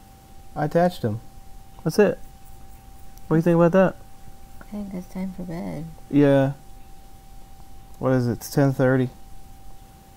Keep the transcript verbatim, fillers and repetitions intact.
I attached him. That's it. What do you think about that? I think it's time for bed. Yeah. What is it? It's ten thirty.